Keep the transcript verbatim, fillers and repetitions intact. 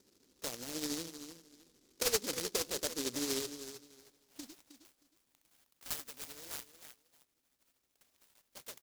ก่อนหน้านี้ก็เลยเห็นเป็นปกติดี